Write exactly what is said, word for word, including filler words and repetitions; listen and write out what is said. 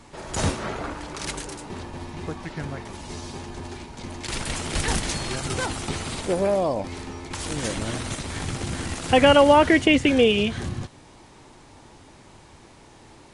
Like we can like. What the hell? Here, man. I got a walker chasing me.